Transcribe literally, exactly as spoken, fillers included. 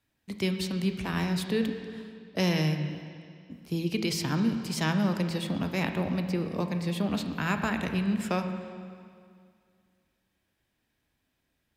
Dem, som vi plejer at støtte. Det er ikke det samme, de samme organisationer hvert år, men det er jo organisationer, som arbejder inden for